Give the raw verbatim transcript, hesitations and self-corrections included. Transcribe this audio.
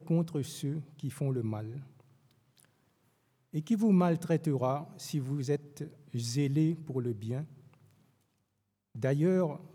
contre ceux qui font le mal, et qui vous maltraitera si vous êtes zélés pour le bien. D'ailleurs,